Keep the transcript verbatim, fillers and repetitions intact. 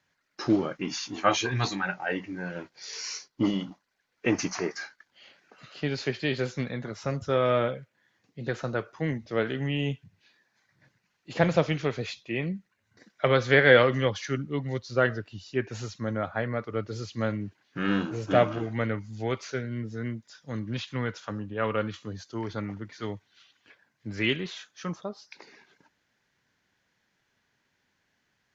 Pur ich. Ich war schon immer so meine eigene Identität. Okay, das verstehe ich. Das ist ein interessanter, interessanter Punkt, weil irgendwie, ich kann das auf jeden Fall verstehen, aber es wäre ja irgendwie auch schön, irgendwo zu sagen, so, okay, hier, das ist meine Heimat oder das ist mein, Hm, das ist da, wo hm. meine Wurzeln sind und nicht nur jetzt familiär oder nicht nur historisch, sondern wirklich so seelisch schon fast.